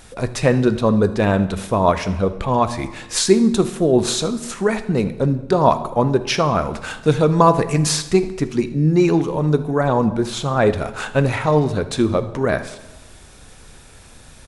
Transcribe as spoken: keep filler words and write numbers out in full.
attendant on Madame Defarge and her party, seemed to fall so threatening and dark on the child that her mother instinctively kneeled on the ground beside her and held her to her breast.